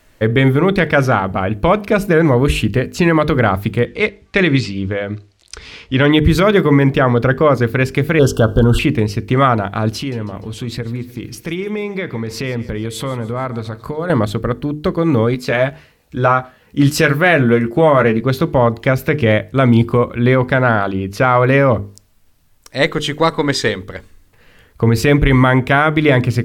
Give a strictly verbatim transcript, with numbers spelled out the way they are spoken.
E benvenuti a Casaba, il podcast delle nuove uscite cinematografiche e televisive. In ogni episodio commentiamo tre cose fresche fresche appena uscite in settimana al cinema o sui servizi streaming. Come sempre io sono Edoardo Saccone, ma soprattutto con noi c'è la, il cervello e il cuore di questo podcast, che è l'amico Leo Canali. Ciao Leo. Eccoci qua come sempre. Come sempre immancabili, anche se